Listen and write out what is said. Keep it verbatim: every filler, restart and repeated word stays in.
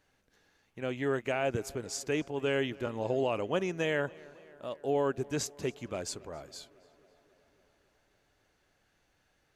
You know, you're a guy that's been a staple there. You've done a whole lot of winning there. Uh, or did this take you by surprise?